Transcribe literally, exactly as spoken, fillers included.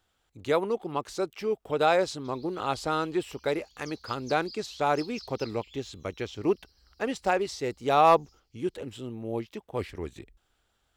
گٮ۪ونُک مقصد چھُ خۄدایَس منٛگُن آسان زِ سُہ کرِ اَمہِ خاندان کِس ساروِی کھۄتہٕ لۄکٹِس بچس رُت، أمِس تھاوِ صحت یاب یُتھ أمۍ سٕنٛز موج تہِ خۄش روزِ۔